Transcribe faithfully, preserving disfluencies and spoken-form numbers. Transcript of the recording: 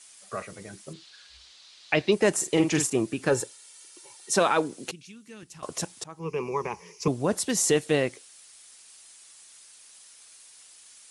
brush up against them. I think that's interesting because, so I, could you go tell, t- talk a little bit more about, so what specific